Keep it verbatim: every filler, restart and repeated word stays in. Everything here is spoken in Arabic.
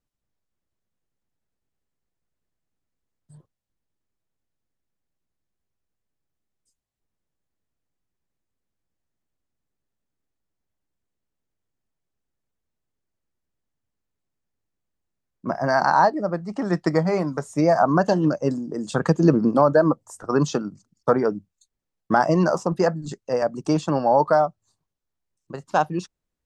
ما انا عادي، انا بديك الاتجاهين، بس هي عامه ال- الشركات اللي من النوع ده ما بتستخدمش الطريقه دي، مع ان اصلا في ابلكيشن ومواقع بتدفع فلوس